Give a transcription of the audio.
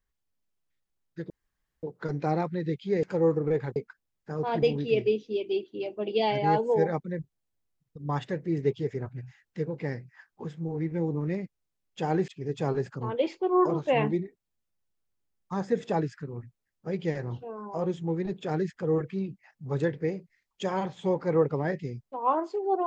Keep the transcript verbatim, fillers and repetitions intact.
देखो कंतारा आपने देखी है, एक करोड़ रुपए का टिक, साउथ हाँ की मूवी देखिए थी। देखिए देखिए, बढ़िया है अरे यार वो। फिर अपने मास्टरपीस देखिए फिर आपने, देखो क्या है, उस मूवी में उन्होंने चालीस किए थे, चालीस करोड़। चालीस करोड़ और उस रुपए मूवी ने, हाँ सिर्फ चालीस करोड़, वही कह रहा हूँ। अच्छा। और उस मूवी ने चालीस करोड़ की बजट पे चार सौ करोड़ कमाए थे। चार सौ करोड़